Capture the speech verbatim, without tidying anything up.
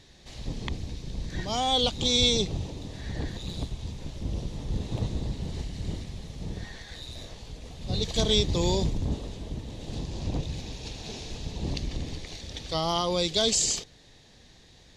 Malaki. Balik ka rito. Kaaway guys.